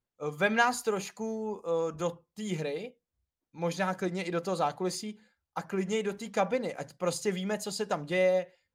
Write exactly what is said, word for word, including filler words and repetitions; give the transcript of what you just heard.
vem nás trošku uh, do té hry, možná klidně i do toho zákulisí a klidně i do té kabiny, ať prostě víme, co se tam děje,